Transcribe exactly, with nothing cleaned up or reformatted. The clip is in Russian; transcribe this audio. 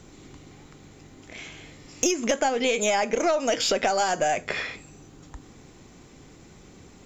Изготовление огромных шоколадок.